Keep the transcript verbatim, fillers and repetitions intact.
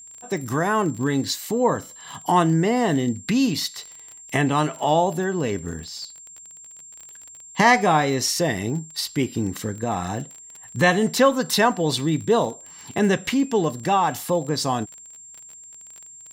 the ground brings forth, on man and beast, and on all their labors. Haggai is saying, speaking for God, that until the temple's rebuilt and the people of God focus on